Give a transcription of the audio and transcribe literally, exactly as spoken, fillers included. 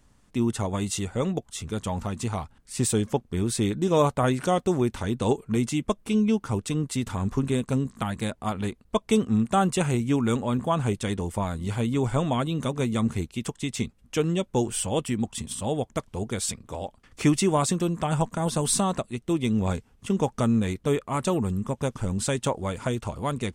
調查維持響目前嘅狀態之下，薛瑞福表示呢、這個大家都會睇到嚟自北京要求政治談判嘅更大嘅壓力。北京唔單止係要兩岸關係制度化，而係要響馬英九嘅任期結束之前進一步鎖住目前所獲得到嘅成果。喬治華盛頓大學教授沙特亦都認為，中國近嚟對亞洲鄰國嘅強勢作為係台灣嘅